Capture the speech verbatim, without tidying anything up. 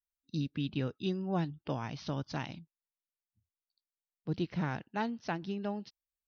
意味着永远大的所在。无的卡，咱曾经拢